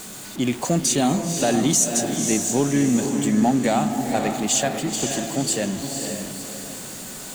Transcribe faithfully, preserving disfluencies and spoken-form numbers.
Il contient la liste des volumes du manga avec les chapitres qu'ils contiennent.